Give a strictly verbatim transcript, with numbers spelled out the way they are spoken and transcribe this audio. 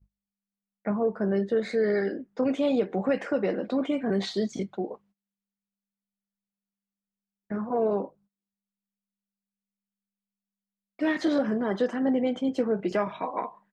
然后可能就是冬天也不会特别冷，冬天可能十几度。然后对啊，就是很暖，就他们那边天气会比较好。